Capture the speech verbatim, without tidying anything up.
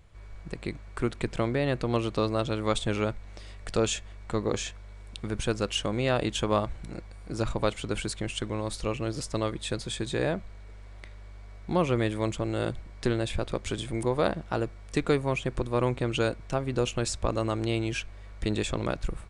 takie krótkie trąbienie, to może to oznaczać właśnie, że ktoś kogoś wyprzedza czy omija i trzeba zachować przede wszystkim szczególną ostrożność, zastanowić się, co się dzieje. Może mieć włączone tylne światła przeciwmgłowe, ale tylko i wyłącznie pod warunkiem, że ta widoczność spada na mniej niż pięćdziesiąt metrów.